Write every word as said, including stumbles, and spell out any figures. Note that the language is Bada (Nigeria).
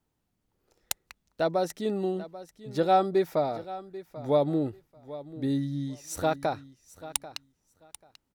Tabaskinmu jagam befa buamu beyi sraka.